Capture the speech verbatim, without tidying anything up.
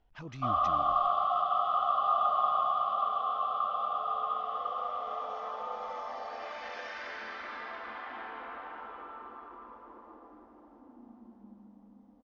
How do you do?